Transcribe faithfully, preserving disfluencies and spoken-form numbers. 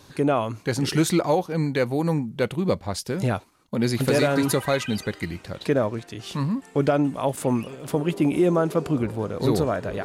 Genau. Dessen Schlüssel auch in der Wohnung da drüber passte. Ja. Und er sich versehentlich zur Falschen ins Bett gelegt hat. Genau, richtig. Mhm. Und dann auch vom, vom richtigen Ehemann verprügelt wurde so. Und so weiter, ja.